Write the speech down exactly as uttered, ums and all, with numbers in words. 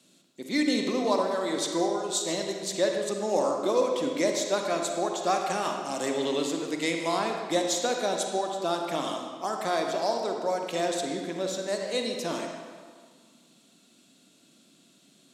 If you need Blue Water area scores, standings, schedules, and more, go to get stuck on sports dot com. Not able to listen to the game live? get stuck on sports dot com archives all their broadcasts so you can listen at any time.